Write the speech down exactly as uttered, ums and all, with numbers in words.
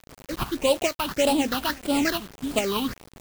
Ficou com a parceira arredonda a câmera, falou